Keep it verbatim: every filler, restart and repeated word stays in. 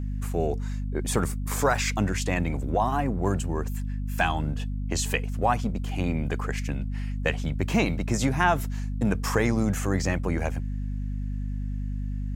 full, sort of fresh understanding of why Wordsworth found his faith, why he became the Christian that he became. Because you have, in the prelude, for example, you have